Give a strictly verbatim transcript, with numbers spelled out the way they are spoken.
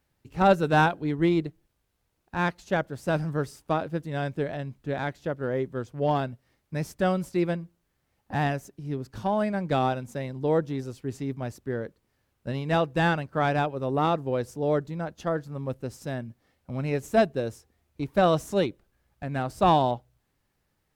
Because of that, we read Acts chapter seven, verse fifty-nine through and to Acts chapter eight, verse one. And they stoned Stephen as he was calling on God and saying, Lord Jesus, receive my spirit. Then he knelt down and cried out with a loud voice, Lord, do not charge them with this sin. And when he had said this, he fell asleep. And now Saul